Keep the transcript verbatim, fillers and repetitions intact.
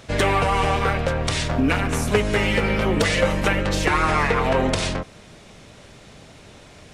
Dark, not sleeping with a child.